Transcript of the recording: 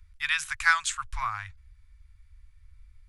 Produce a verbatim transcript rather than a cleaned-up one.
It is the Count's reply.